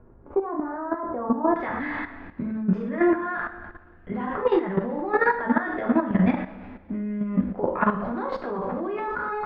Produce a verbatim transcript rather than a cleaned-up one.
そやなーって思うじゃん。うん、自分が楽になる方法なんかなって思うよね。うん、こう、あ、この人はこういう考